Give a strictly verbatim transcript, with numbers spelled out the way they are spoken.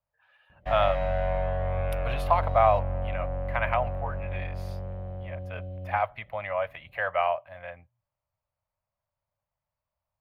Um, but just talk about, you know, kind of how important it is, you know, to, to have people in your life that you care about, and then